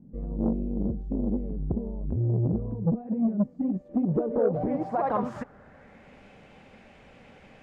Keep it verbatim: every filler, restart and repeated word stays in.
Tell me what you here for. Nobody, I'm six feet, don't go bitch like I'm